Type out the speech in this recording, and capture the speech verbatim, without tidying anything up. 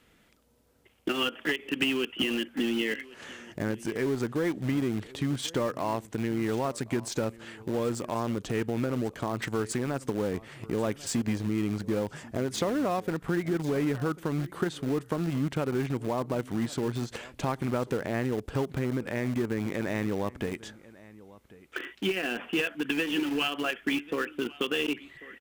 No, it's great to be with you in this new year. And it's, it was a great meeting to start off the new year. Lots of good stuff was on the table, minimal controversy, and that's the way you like to see these meetings go. And it started off in a pretty good way. You heard from Chris Wood from the Utah Division of Wildlife Resources talking about their annual P I L T payment and giving an annual update. Yeah, yep, the Division of Wildlife Resources. So they